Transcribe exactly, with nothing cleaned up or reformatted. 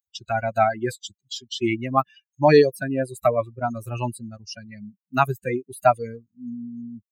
czy ta rada jest, czy, czy, czy jej nie ma. W mojej ocenie została wybrana z rażącym naruszeniem nawet tej ustawy